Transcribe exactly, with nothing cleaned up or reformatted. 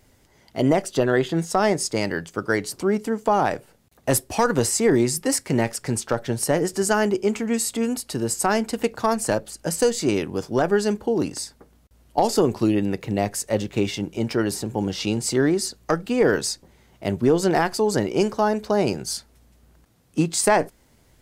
and Next Generation Science Standards for grades three through five. As part of a series, this Connects construction set is designed to introduce students to the scientific concepts associated with levers and pulleys. Also included in the Connects Education Intro to Simple Machines series are gears, and wheels and axles and inclined planes. Each set